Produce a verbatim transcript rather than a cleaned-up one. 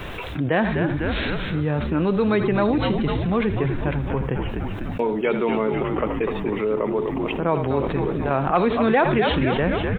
Да? Да? Да? Ясно. Ну, думаете, научитесь, сможете работать? Ну, я думаю, это в процессе уже работы можно. Работы, да. А вы с нуля пришли, да?